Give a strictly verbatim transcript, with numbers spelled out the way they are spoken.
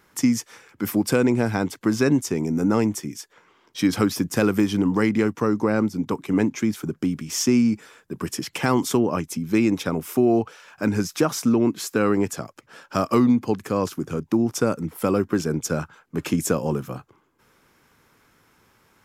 before turning her hand to presenting in the nineties. She has hosted television and radio programmes and documentaries for the B B C, the British Council, I T V and Channel four, and has just launched Stirring It Up, her own podcast with her daughter and fellow presenter, Makita Oliver.